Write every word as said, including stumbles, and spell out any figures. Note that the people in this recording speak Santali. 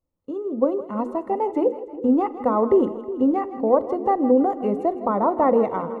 ᱤᱧ ᱵᱟᱹᱧ ᱟᱸᱥ ᱟᱠᱟᱱᱟ ᱡᱮ ᱤᱧᱟᱹᱜ ᱠᱟᱹᱣᱰᱤ ᱤᱧᱟᱹᱜ ᱠᱚᱨ ᱪᱮᱛᱟᱱ ᱱᱩᱱᱟᱹᱜ ᱮᱥᱮᱨ ᱯᱟᱲᱟᱣ ᱫᱟᱲᱮᱭᱟᱜᱼᱟ ᱾